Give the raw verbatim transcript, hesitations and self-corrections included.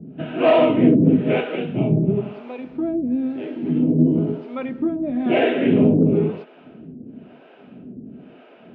Somebody pray. Somebody pray.